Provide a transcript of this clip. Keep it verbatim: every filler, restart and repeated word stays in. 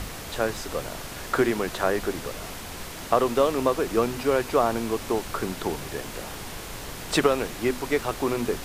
잘 쓰거나 그림을 잘 그리거나 아름다운 음악을 연주할 줄 아는 것도 큰 도움이 된다. 집안을 예쁘게 가꾸는 데